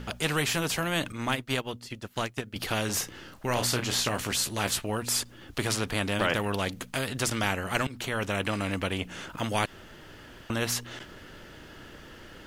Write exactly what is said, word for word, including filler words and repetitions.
iteration of the tournament might be able to deflect it because we're also just starved for live sports because of the pandemic. Right. That we're like, it doesn't matter. I don't care that I don't know anybody. I'm watching this.